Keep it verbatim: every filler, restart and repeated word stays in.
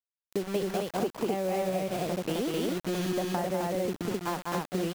to make a quick error at the base, the mother will pick up a green